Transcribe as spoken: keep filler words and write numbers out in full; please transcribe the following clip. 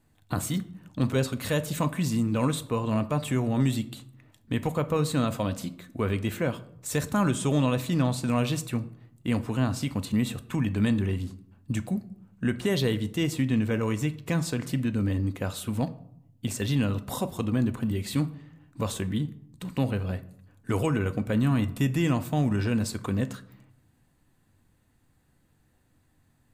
Ainsi, on peut être créatif en cuisine, dans le sport, dans la peinture ou en musique. Mais pourquoi pas aussi en informatique ou avec des fleurs? Certains le seront dans la finance et dans la gestion, et on pourrait ainsi continuer sur tous les domaines de la vie. Du coup, le piège à éviter est celui de ne valoriser qu'un seul type de domaine, car souvent, il s'agit de notre propre domaine de prédilection, voire celui dont on rêverait. Le rôle de l'accompagnant est d'aider l'enfant ou le jeune à se connaître